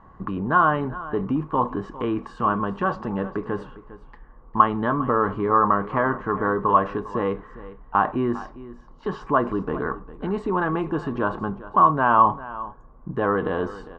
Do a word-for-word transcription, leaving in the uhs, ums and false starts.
be nine. The default is eight, so I'm adjusting it because my number here, or my character variable I should say, uh, is just slightly bigger. And you see when I make this adjustment, well now, there it is.